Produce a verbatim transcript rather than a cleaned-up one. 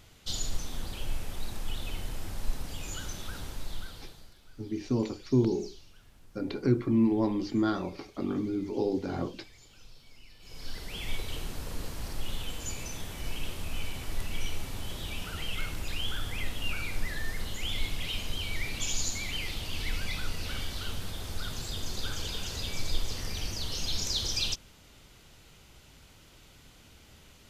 and be thought a fool than to open one's mouth and remove all doubt.